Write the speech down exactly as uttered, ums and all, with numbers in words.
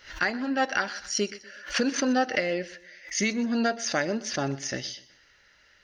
einhundertachtzig, fünfhundertelf, siebenhundertzweiundzwanzig.